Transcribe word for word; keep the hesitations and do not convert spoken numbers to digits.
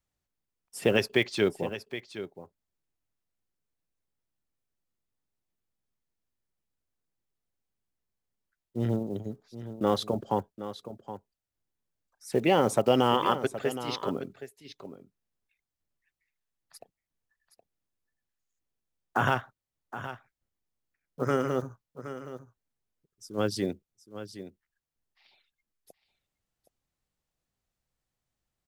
C'est respectueux, quoi. C'est respectueux, quoi. Mmh mh, mmh mh. Mmh Non, je mh, mmh. comprends. Non, je comprends. C'est bien, ça donne C'est un un bien, peu de ça donne prestige un quand un peu de même. prestige quand même. Ah ah. Ah ah. J'imagine, j'imagine.